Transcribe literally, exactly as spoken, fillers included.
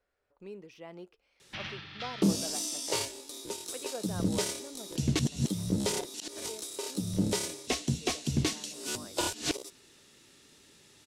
mind zsenik, akik bárhol bevethetnek, vagy igazából nem nagyon értenek, ezért mind